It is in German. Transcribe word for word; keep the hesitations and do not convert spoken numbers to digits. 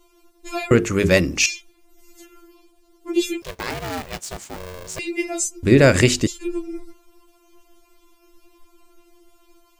Revenge. Bilder richtig.